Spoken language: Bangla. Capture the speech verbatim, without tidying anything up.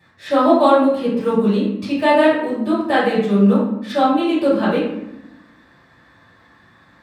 সহকর্মক্ষেত্রগুলি ঠিকাদার উদ্যোক্তাদের জন্য সম্মিলিতভাবে